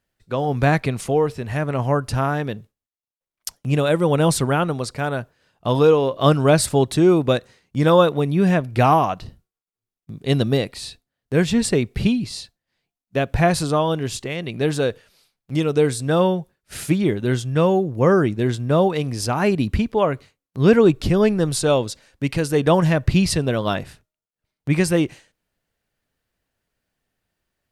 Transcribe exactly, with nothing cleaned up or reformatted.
going back and forth and having a hard time. And, you know, everyone else around him was kind of a little unrestful too. But you know what? When you have God in the mix, there's just a peace that passes all understanding. There's a, you know, there's no fear. There's no worry. There's no anxiety. People are literally killing themselves because they don't have peace in their life. Because they